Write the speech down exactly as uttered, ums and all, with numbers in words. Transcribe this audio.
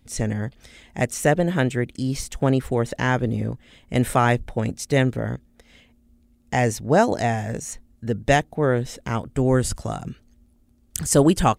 Center at seven hundred East twenty-fourth Avenue in Five Points, Denver, as well as the Beckworth Outdoors Club. So we talk